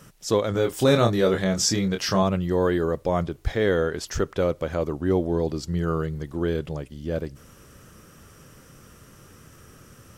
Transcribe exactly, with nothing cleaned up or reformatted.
So, and then Flynn, on the other hand, seeing that Tron and Yori are a bonded pair, is tripped out by how the real world is mirroring the grid, like, yet again.